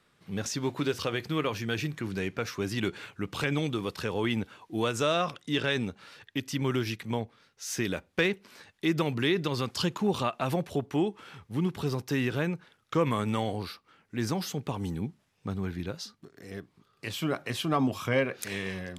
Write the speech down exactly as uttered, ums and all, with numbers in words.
Merci beaucoup d'être avec nous. Alors j'imagine que vous n'avez pas choisi le, le prénom de votre héroïne au hasard. Irène, étymologiquement, c'est la paix. Et d'emblée, dans un très court avant-propos, vous nous présentez Irène comme un ange. Les anges sont parmi nous, Manuel Vilas. Eh, es una, es una mujer... Eh...